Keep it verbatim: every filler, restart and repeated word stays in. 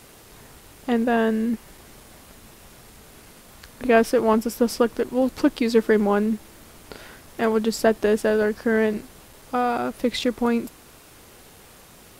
And then I guess it wants us to select it. We'll click user frame one and we'll just set this as our current uh, fixture point.